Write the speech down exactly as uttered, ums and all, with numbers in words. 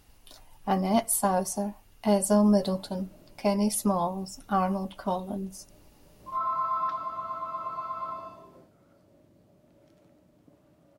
Annette Sauser, Ezell Middleton, Kenny Smalls, Arnold Collins.